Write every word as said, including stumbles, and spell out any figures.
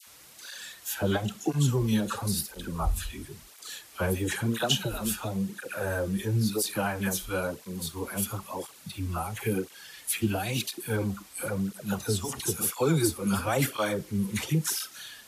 verlangt umso mehr konsistente Marktpflege. Weil wir können ganz schnell anfangen, ähm, in sozialen Netzwerken so einfach auch die Marke vielleicht ähm, ähm, nach der Sucht des Erfolges oder nach Reichweiten und Klicks